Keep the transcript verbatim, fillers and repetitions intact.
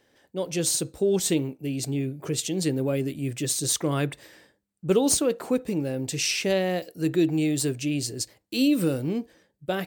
not just supporting these new Christians in the way that you've just described, but also equipping them to share the good news of Jesus, even back